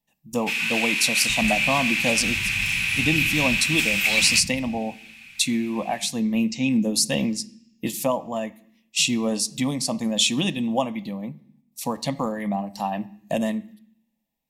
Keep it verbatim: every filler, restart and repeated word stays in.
the the weight starts to come back on, because it it didn't feel intuitive or sustainable to actually maintain those things. It felt like she was doing something that she really didn't want to be doing for a temporary amount of time, and then